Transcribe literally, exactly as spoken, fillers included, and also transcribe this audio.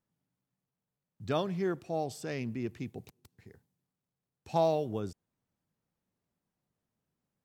Don't hear Paul saying be a people pleaser here. Paul was